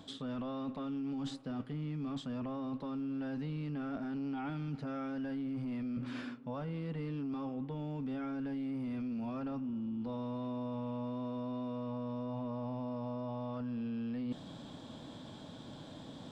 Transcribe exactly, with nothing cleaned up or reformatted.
الصراط المستقيم صراط الذين أنعمت عليهم غير المغضوب عليهم ولا الضالين.